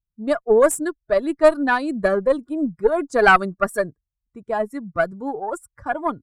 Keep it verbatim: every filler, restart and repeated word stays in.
مےٚ اوس نہٕ پلیکرنائی دلدل كِنۍ گٲڑۍ چلاوٕنۍ پسند تکیاز بدبو اوس کھرٕوُن۔